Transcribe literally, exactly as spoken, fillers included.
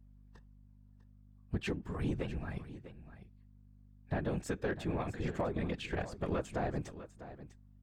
what you're breathing like. Now don't sit there too long because you're probably going to get stressed, but let's dive into let's dive into